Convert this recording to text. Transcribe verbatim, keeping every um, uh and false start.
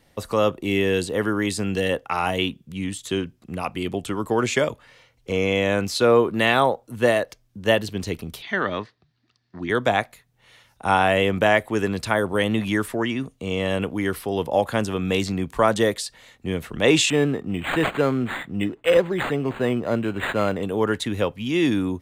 Health Club is every reason that I used to not be able to record a show. And so now that that has been taken care of, we are back. I am back with an entire brand new year for you, and we are full of all kinds of amazing new projects, new information, new systems, new every single thing under the sun in order to help you